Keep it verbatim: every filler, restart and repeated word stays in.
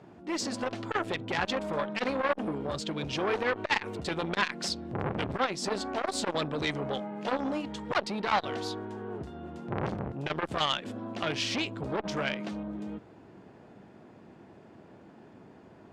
This is the perfect gadget for anyone who wants to enjoy their bath to the max. The price is also unbelievable, only twenty dollars. Number five, a chic wood tray.